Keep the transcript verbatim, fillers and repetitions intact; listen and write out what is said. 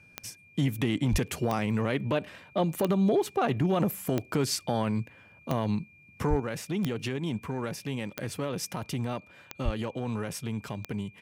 if they intertwine, right? But um, for the most part, I do want to focus on um, pro wrestling, your journey in pro wrestling, and as well as starting up uh, your own wrestling company.